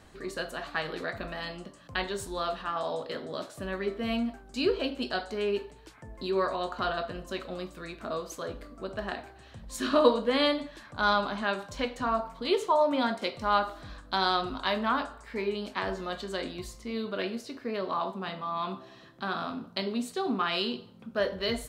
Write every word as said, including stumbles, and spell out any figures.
presets I highly recommend. I just love how it looks and everything. Do you hate the update? You are all caught up and it's like only three posts, like what the heck? So then um, I have TikTok. Please follow me on TikTok. Um, I'm not creating as much as I used to, but I used to create a lot with my mom. Um, and we still might, but this